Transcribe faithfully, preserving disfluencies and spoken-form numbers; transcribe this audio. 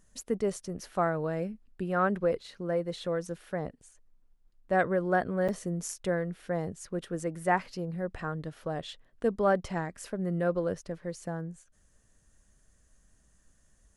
the distance far away, beyond which lay the shores of France. That relentless and stern France which was exacting her pound of flesh, the blood tax from the noblest of her sons.